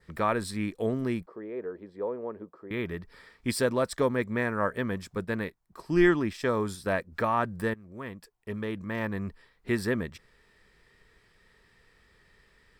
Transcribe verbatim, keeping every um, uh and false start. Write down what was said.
God is the only creator. He's the only one who created. He said, let's go make man in our image, but then it clearly shows that God then went and made man in his image.